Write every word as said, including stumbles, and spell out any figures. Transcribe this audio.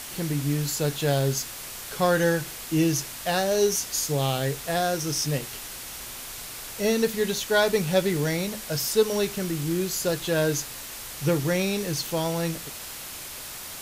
can be used, such as Carter is as sly as a snake. And if you're describing heavy rain, a simile can be used, such as the rain is falling